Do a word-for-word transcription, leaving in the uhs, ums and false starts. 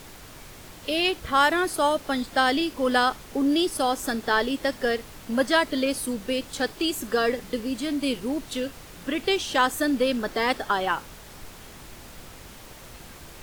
एह् ठारां सौ पंजताली कोला उन्नी सौ संताली तक्कर मझाटले सूबे छत्तीसगढ़ डिवीजन दे रूप च ब्रिटिश शासन दे मतैह्त आया।